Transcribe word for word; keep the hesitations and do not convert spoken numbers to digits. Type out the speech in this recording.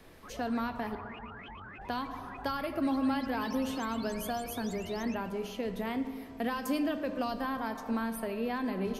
शर्मा पहला तारिक मोहम्मद, राधे श्याम बंसल, संजय जैन, राजेश जैन, राजेंद्र पिपलौदा, राजकुमार सरैया, नरेश